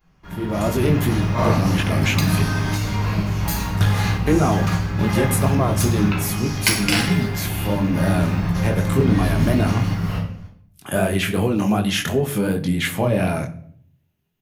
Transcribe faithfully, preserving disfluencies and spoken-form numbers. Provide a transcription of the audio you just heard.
Also irgendwie wird man mich, glaube ich, schon finden. Genau. Und jetzt nochmal zu dem, zurück zu dem Lied von äh, Herbert Grönemeyer, Männer. Äh, ich wiederhole nochmal die Strophe, die ich vorher